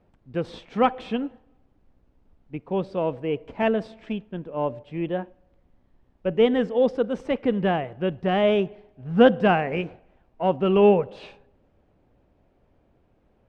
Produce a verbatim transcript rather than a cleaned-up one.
destruction because of their callous treatment of Judah. But then there's also the second day, the day, the day of the Lord.